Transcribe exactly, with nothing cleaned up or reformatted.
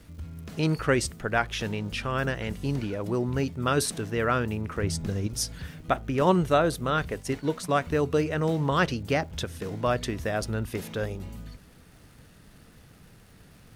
Increased production in China and India will meet most of their own increased needs, but beyond those markets it looks like there'll be an almighty gap to fill by two thousand fifteen.